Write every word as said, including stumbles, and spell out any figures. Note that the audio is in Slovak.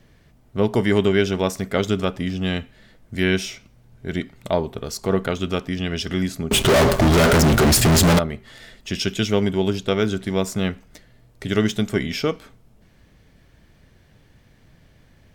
Veľkou výhodou je, že vlastne každé dva týždne vieš, alebo teda skoro každé dva týždne vieš releasenúť tú appku zákazníkovi s tými zmenami. Čiže čo je tiež veľmi dôležitá vec, že ty vlastne, keď robíš ten tvoj e-shop,